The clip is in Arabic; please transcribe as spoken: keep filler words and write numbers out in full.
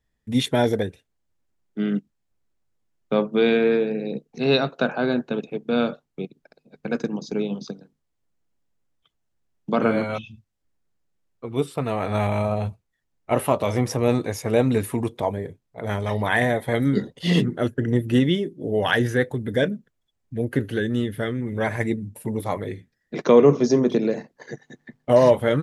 تجيش معايا زبادي. مم. طب آه، ايه اكتر حاجة انت بتحبها في الاكلات المصرية مثلا بره أه المحشي؟ بص، انا انا ارفع تعظيم سلام سلام للفول والطعميه. انا لو معايا فاهم عشرين الف جنيه في جيبي وعايز اكل بجد، ممكن تلاقيني فاهم رايح اجيب فول وطعميه. القولون في ذمة الله. اه فاهم.